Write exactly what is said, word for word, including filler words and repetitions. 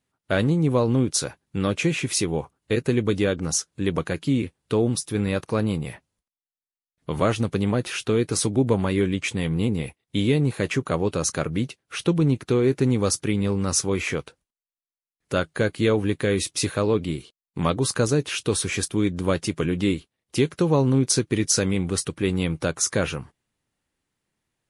Они не волнуются, но чаще всего это либо диагноз, либо какие-то умственные отклонения. Важно понимать, что это сугубо мое личное мнение, и я не хочу кого-то оскорбить, чтобы никто это не воспринял на свой счет. Так как я увлекаюсь психологией, могу сказать, что существует два типа людей: те, кто волнуется перед самим выступлением, так скажем.